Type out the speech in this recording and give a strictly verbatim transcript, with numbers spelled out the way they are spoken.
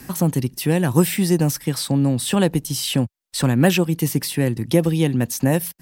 Intellectuelle a refusé d'inscrire son nom sur la pétition sur la majorité sexuelle de Gabriel Matzneff,